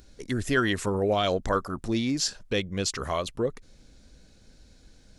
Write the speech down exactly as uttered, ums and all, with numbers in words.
Your theory for a while, Parker, please, begged Mister Hosbrook.